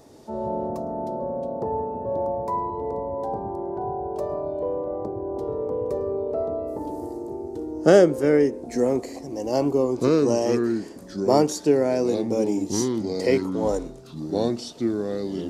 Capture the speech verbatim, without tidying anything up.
I am very drunk, and I'm going to I'm play Monster Island I'm Buddies. Take one. Monster Island.